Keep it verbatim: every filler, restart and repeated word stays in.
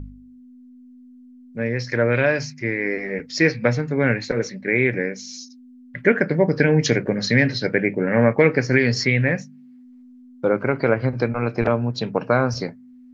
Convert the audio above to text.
No, y es que la verdad es que sí es bastante buena, la historia es increíble. Es... Creo que tampoco tiene mucho reconocimiento esa película, ¿no? Me acuerdo que salió en cines, pero creo que la gente no le tiraba mucha importancia.